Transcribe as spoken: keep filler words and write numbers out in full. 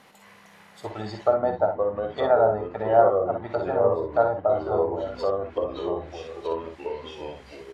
Su principal meta era la de crear aplicaciones musicales para software.